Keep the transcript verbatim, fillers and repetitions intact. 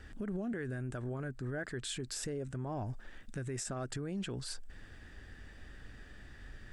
What wonder then that one of the records should say of them all that they saw two angels?